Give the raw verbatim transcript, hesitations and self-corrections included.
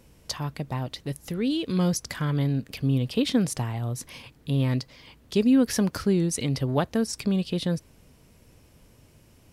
talk about the three most common communication styles and give you some clues into what those communications